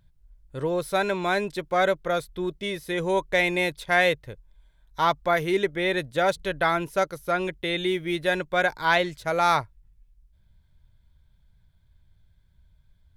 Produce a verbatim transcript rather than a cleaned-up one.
रोशन मञ्च पर प्रस्तुति सेहो कयने छथि आ पहिल बेर 'जस्ट डांस'क सङ्ग टेलीविजन पर आयल छलाह।